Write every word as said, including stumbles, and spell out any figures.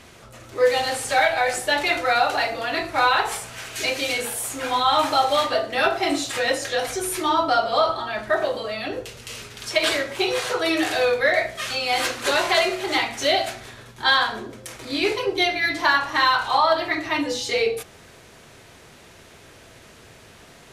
We're going to start our second row by going across, making a small bubble, but no pinch twist, just a small bubble on our purple balloon. Take your pink balloon over and go ahead and connect it. Um, you can give your top hat all different kinds of shapes.